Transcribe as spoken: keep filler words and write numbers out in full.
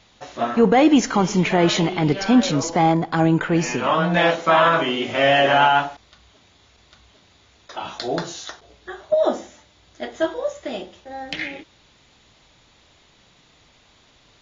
Your baby's concentration and attention span are increasing. On that farm he had a... A horse. A horse. That's a horse egg.